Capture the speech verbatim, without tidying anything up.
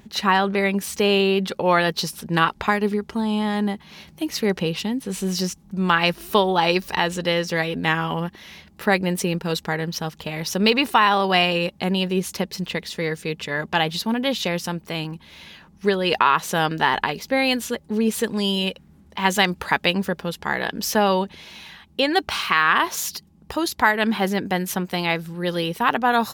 childbearing stage or that's just not part of your plan, thanks for your patience. This is just my full life as it is right now, pregnancy and postpartum self-care. So maybe file away any of these tips and tricks for your future. But I just wanted to share something really awesome that I experienced recently as I'm prepping for postpartum. So in the past, postpartum hasn't been something I've really thought about a